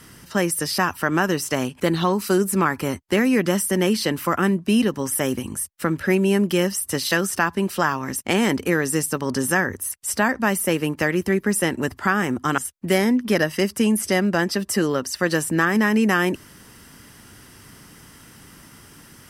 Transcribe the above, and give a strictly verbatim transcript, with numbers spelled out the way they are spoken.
place to shop for Mother's Day than Whole Foods Market. They're your destination for unbeatable savings, from premium gifts to show-stopping flowers and irresistible desserts. Start by saving thirty-three percent with Prime on us. Then get a fifteen-stem bunch of tulips for just nine ninety-nine.